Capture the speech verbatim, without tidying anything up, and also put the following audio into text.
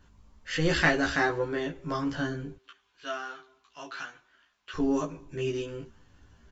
She had have mounted the Orkan to meeting